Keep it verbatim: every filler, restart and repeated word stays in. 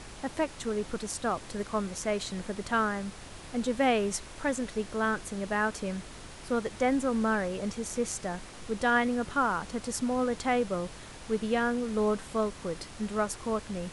effectually put a stop to the conversation for the time, and Gervase, presently glancing about him, saw that Denzil Murray and his sister were dining apart at a smaller table with young Lord Fulkwood and Ross Courtenay,